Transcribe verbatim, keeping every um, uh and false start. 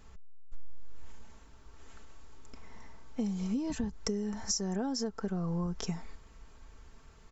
эльвира т зараза караоке